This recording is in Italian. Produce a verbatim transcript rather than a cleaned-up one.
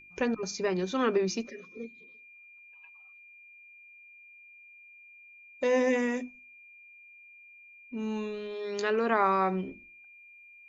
Prendo lo stipendio, sono una babysitter. Eh, mm, allora,